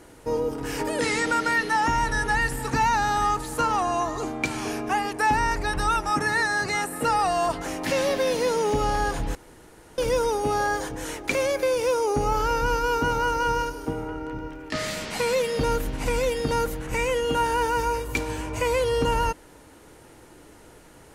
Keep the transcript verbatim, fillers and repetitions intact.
네 맘을 나는 알 수가 없어. 알다가도 모르겠어. Baby you are, you are, baby you are. Hey love, hey love, hey love, hey love.